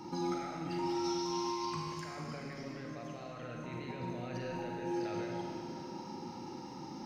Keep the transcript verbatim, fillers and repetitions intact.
काम करने को मेरे पापा और दीदी का बहुत ज़्यादा तबीयत खराब है।